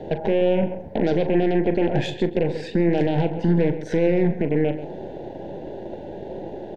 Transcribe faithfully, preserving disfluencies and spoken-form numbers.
Tak nezapomeňme potom ještě prosím na nahatý věci, nebo na